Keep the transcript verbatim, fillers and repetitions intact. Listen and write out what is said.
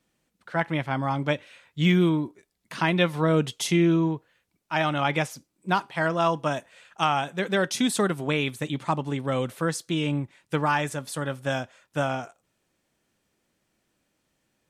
correct me if I'm wrong, but you kind of rode two, I don't know, I guess not parallel, but uh, there there are two sort of waves that you probably rode. First being the rise of sort of the the